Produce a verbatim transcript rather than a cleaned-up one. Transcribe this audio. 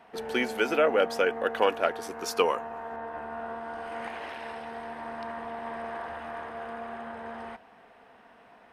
Please visit our website or contact us at the store.